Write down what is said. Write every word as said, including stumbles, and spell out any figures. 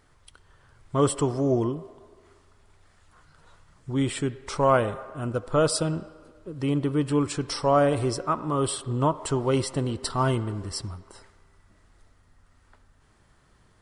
Most of all, we should try, and the person, the individual should try his utmost not to waste any time in this month.